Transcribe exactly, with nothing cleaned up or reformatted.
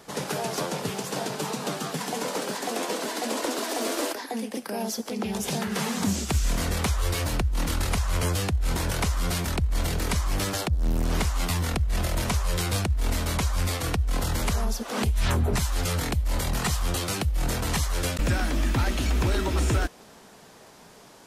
I think the girls with their nails done now.